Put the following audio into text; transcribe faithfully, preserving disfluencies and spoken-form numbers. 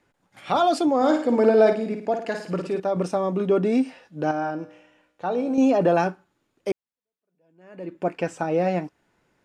Halo semua, kembali lagi di podcast Bercerita bersama Beli Dodi. Dan kali ini adalah episode perdana dari podcast saya yang